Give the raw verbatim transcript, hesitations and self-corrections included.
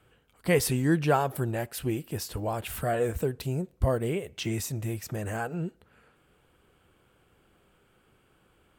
Okay, so your job for next week is to watch Friday the thirteenth, Part eight, Jason Takes Manhattan.